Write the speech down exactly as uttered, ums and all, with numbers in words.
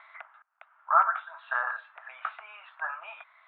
Robertson says if he sees the need